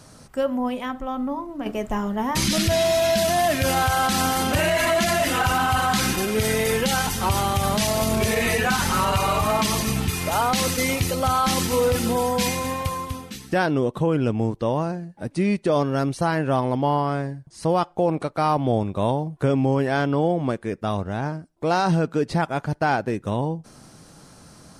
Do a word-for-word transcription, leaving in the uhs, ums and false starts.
Cứ mùi áp lo nung mấy cái tàu ra mê ra mê ra mê ra à mê ra à cao đi cao vui mô cha nụ khôi là mù tối chứ tròn làm sai rong là môi xóa con ca cao mồn có cứ mùi á nung mấy cái tàu ra lá hơi cứ chắc á khá tạ thì có